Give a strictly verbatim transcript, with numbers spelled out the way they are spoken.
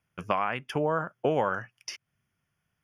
Divide Tour or